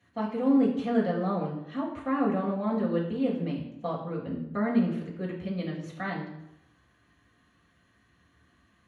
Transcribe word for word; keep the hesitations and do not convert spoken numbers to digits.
If I could only kill it alone, how proud Onawandah would be of me, thought Reuben, burning for the good opinion of his friend.